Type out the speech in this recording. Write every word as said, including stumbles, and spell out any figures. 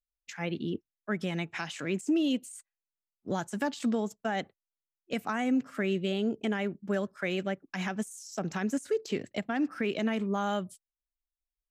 try to eat organic pasture-raised meats, lots of vegetables. But if I'm craving, and I will crave, like I have a, sometimes a sweet tooth. If I'm craving, and I love